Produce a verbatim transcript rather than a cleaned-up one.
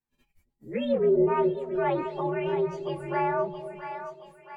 Really nice bright orange as well.